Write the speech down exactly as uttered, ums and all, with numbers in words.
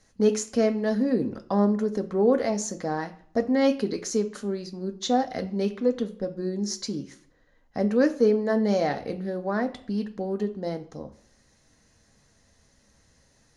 Next came Nahoon, armed with a broad assegai, but naked except for his mucha and necklet of baboon's teeth, and with them Nanea in her white bead-bordered mantle.